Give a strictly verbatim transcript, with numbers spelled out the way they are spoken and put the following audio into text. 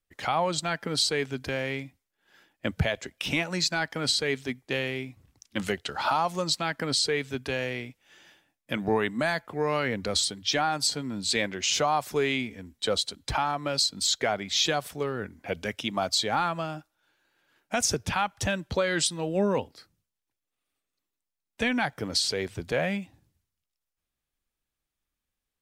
Kawa's not going to save the day, and Patrick Cantley's not going to save the day, and Victor Hovland's not going to save the day, and Rory McIlroy and Dustin Johnson and Xander Schauffele and Justin Thomas and Scotty Scheffler and Hideki Matsuyama. That's the top ten players in the world. They're not going to save the day.